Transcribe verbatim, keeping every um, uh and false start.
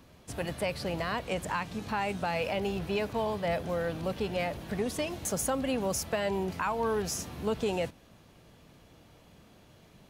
But it's actually not. It's occupied by any vehicle that we're looking at producing. So somebody will spend hours looking at